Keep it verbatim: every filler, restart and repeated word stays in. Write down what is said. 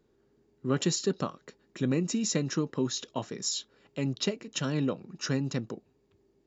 Rochester Park Clementi Central Post Office and Chek Chai Long Chuen Temple